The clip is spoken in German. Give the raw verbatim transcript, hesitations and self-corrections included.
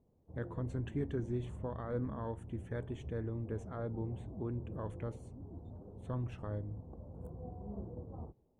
Er konzentrierte sich vor allem auf die Fertigstellung des Albums und auf das Songschreiben.